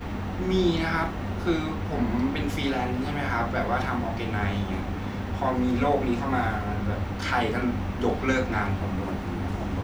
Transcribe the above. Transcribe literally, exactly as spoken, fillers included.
มีนะครับคือผมเป็นฟรีแลนซ์ใช่ไหมครับแบบว่าทำออร์แกไนซ์อย่างเงี้ยพอมีโรคนี้เข้ามาแบบใครก็ยกเลิกงานผมหมด